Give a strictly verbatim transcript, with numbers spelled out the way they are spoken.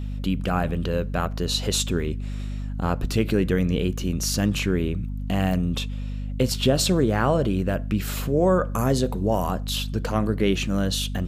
deep dive into Baptist history, uh, particularly during the eighteenth century. And it's just a reality that before Isaac Watts, the Congregationalists and